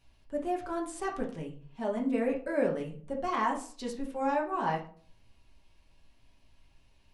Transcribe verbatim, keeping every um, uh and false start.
But they've gone separately. Helen very early, the Basts just before I arrived.